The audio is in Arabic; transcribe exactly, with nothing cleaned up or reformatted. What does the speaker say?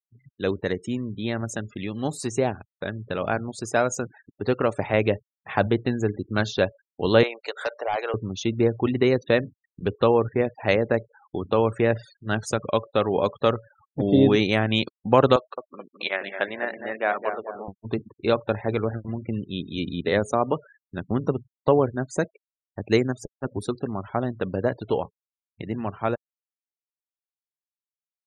لو تلاتين دقيقة مثلا في اليوم، نص ساعة، فاهم؟ انت لو قاعد نص ساعة مثلا بتقرأ في حاجة، حبيت تنزل تتمشى، والله يمكن خدت العجلة وتمشيت بيها، كل ديت فاهم بتطور فيها في حياتك وتطور فيها في نفسك أكتر وأكتر. أكيد. ويعني برضك يعني خلينا نرجع برضك لنقطة ايه أكتر حاجة الواحد ممكن ي- ي- يلاقيها صعبة، إنك وأنت بتطور نفسك هتلاقي نفسك وصلت لمرحلة أنت بدأت تقع. هي دي المرحلة